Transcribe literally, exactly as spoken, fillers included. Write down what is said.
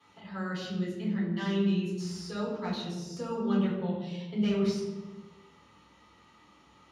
at her. She was in her nineties, so precious, so wonderful, and they were